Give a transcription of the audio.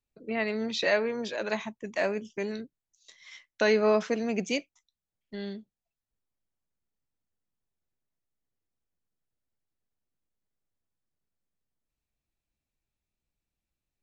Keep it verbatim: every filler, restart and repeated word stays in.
يعني مش قوي، مش قادرة احدد قوي الفيلم. طيب هو فيلم جديد؟ مم.